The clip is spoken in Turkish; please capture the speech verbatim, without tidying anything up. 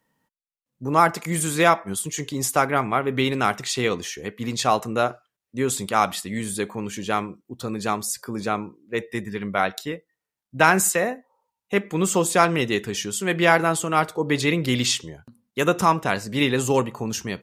Bunu artık yüz yüze yapmıyorsun çünkü Instagram var ve beynin artık şeye alışıyor. Hep bilinç altında diyorsun ki abi işte yüz yüze konuşacağım, utanacağım, sıkılacağım, reddedilirim belki. Dense hep bunu sosyal medyaya taşıyorsun ve bir yerden sonra artık o becerin gelişmiyor. Ya da tam tersi biriyle zor bir konuşma yapıyorsun.